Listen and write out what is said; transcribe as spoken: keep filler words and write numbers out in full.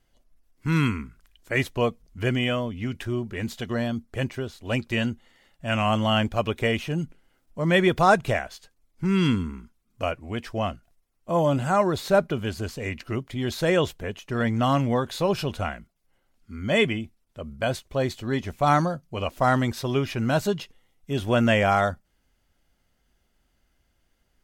Hmm. Facebook, Vimeo, YouTube, Instagram, Pinterest, LinkedIn, an online publication, or maybe a podcast. Hmm. But which one? Oh, and how receptive is this age group to your sales pitch during non-work social time? Maybe the best place to reach a farmer with a farming solution message is when they are